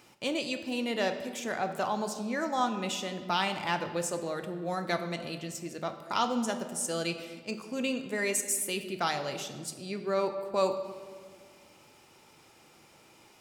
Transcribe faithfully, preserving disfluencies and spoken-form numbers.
In it, you painted a picture of the almost year-long mission by an Abbott whistleblower to warn government agencies about problems at the facility, including various safety violations. You wrote, quote,